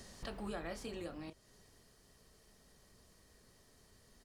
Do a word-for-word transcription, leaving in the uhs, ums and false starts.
แต่กูอยากได้สีเหลืองไง